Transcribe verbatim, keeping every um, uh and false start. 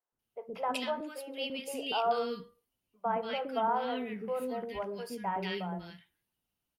The club Club was was previously previously a a biker biker bar bar, and and before before that that was was a a dive dive bar. bar.